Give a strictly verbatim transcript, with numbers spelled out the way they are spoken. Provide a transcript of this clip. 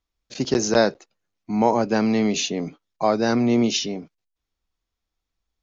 حرفی که زد ما آدم نمیشیم آدم نمیشیم